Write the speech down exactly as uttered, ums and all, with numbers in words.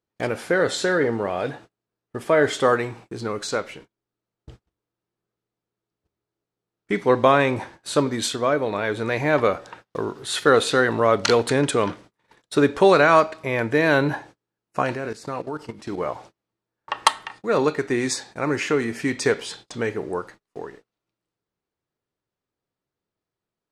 and a ferrocerium rod for fire starting is no exception. People are buying some of these survival knives and they have a, a ferrocerium rod built into them. So they pull it out and then find out it's not working too well. We're going to look at these and I'm going to show you a few tips to make it work for you.